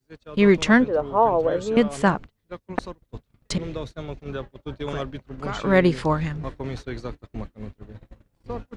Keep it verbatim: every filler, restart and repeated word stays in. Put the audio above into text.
He returned to the hall where he had supped. Got ready for him.